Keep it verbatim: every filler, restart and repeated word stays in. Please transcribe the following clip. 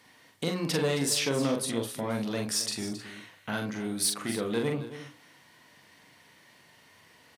In today's show notes, you'll find links to Andrew's Credo Living,